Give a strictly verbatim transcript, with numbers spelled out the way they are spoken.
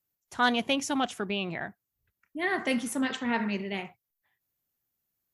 Tanya, thanks so much for being here. Yeah, thank you so much for having me today.